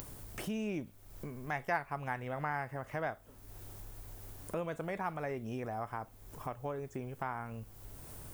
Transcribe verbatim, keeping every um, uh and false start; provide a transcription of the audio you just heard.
พี่แม็กอยากทำงานนี้มากๆแค่แค่แบบเออมันจะไม่ทำอะไรอย่างนี้อีกแล้วครับขอโทษจริงๆพี่ฟาง